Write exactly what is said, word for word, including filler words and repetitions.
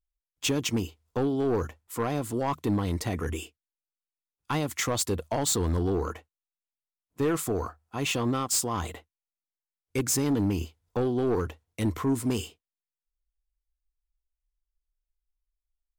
Judge me, O Lord, for I have walked in my integrity. I have trusted also in the Lord. Therefore, I shall not slide. Examine me, O Lord, and prove me.